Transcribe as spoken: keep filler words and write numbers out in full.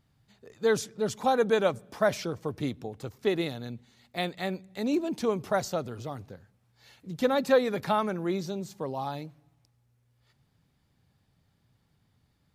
There's, there's quite a bit of pressure for people to fit in and, and, and, and even to impress others, aren't there? Can I tell you the common reasons for lying?